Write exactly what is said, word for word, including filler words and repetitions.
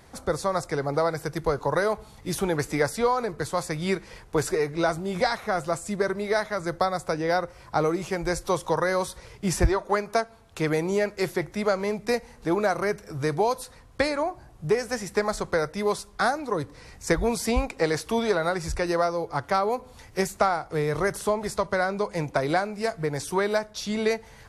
Las personas que le mandaban este tipo de correo, hizo una investigación, empezó a seguir pues eh, las migajas, las cibermigajas de pan hasta llegar al origen de estos correos y se dio cuenta que venían efectivamente de una red de bots, pero desde sistemas operativos Android. Según Sync, el estudio y el análisis que ha llevado a cabo, esta eh, red zombie está operando en Tailandia, Venezuela, Chile,